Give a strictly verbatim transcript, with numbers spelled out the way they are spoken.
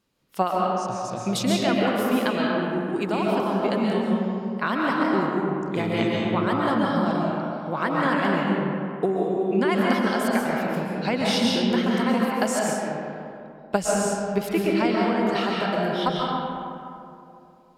صح، صح. فمشان هيك أنا باقول في أمل، و وإضافةً بأنه عنا عقول، يعني وعنا مهارة وعنا علم، وبنعرف نحن أذكى على فكرة، هيدا الشي إنه نحن نعرف أذكى، بس بافتكر هاي الوقت لحتى إنه نحط